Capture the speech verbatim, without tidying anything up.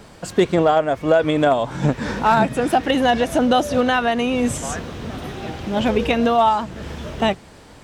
Speaking loud enough, let me know. A chcem sa priznať, že som dosť unavený z nášho víkendu a tak